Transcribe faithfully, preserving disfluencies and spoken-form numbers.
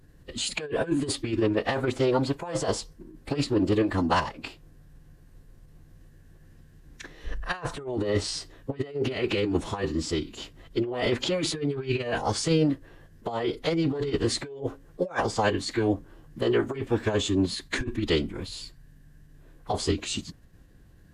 She's going over the speed limit, everything. I'm surprised that policeman didn't come back. After all this, we then get a game of hide and seek, in where if Kirisu and Eureka are seen by anybody at the school or outside of school, then the repercussions could be dangerous. Obviously, because she's